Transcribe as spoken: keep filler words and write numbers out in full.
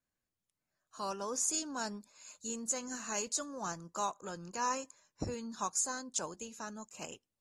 何老師問現正喺中環覺倫街勸學生早啲返屋企